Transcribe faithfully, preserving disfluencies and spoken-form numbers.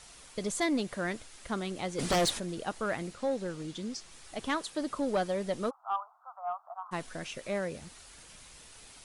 The descending current, coming as it does from the upper and colder regions, accounts for the cool weather that most always prevails in a high-pressure area.